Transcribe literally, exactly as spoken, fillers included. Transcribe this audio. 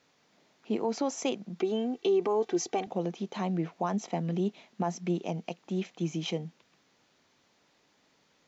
he also said being able to spend quality time with one's family must be an active decision